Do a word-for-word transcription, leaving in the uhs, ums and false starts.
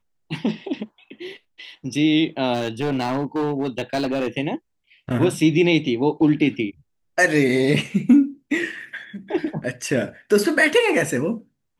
जी, अ, जो नाव को वो धक्का लगा रहे थे ना, वो हाँ। सीधी नहीं थी, वो उल्टी थी। अरे अच्छा, तो उसमें बैठेंगे कैसे वो?